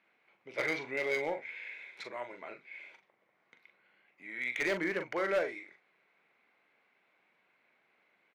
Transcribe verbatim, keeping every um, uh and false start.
Me trajeron su primer demo, sonaba muy mal. Y, y querían vivir en Puebla y...